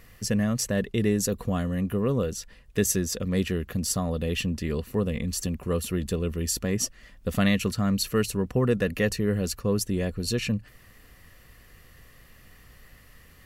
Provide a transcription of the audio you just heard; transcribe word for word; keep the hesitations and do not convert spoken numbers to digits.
has announced that it is acquiring Gorillas. This is a major consolidation deal for the instant grocery delivery space. The Financial Times first reported that Getir has closed the acquisition